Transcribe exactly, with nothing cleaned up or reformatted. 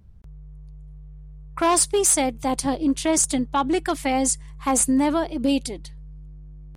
Crosby said that her interest in public affairs has never abated.